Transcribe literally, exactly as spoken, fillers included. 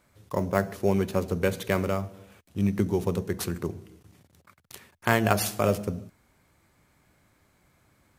compact phone which has the best camera, you need to go for the Pixel two. And as far as the